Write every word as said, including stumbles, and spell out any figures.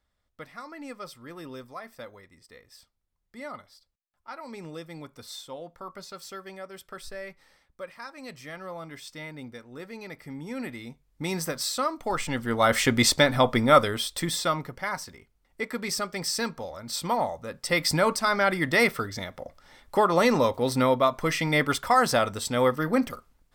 But how many of us really live life that way these days? Be honest. I don't mean living with the sole purpose of serving others per se, but having a general understanding that living in a community means that some portion of your life should be spent helping others to some capacity. It could be something simple and small that takes no time out of your day, for example. Coeur d'Alene locals know about pushing neighbors' cars out of the snow every winter.